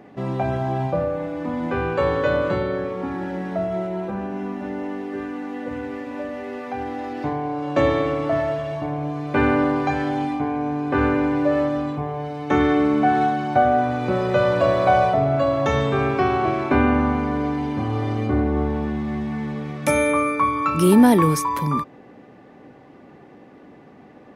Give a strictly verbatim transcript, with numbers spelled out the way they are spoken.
GEMALust punkt